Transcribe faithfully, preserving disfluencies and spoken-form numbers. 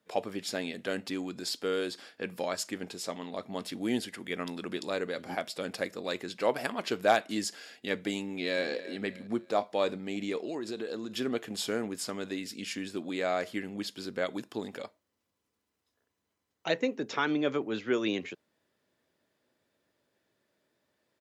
Popovich saying, yeah, don't deal with the Spurs, advice given to someone like Monty Williams, which we'll get on a little bit later about perhaps don't take the Lakers job. How much of that is, you know, being uh, you know, maybe whipped up by the media, or is it a legitimate concern with some of these issues that we are hearing whispers about with Pelinka? I think the timing of it was really interesting.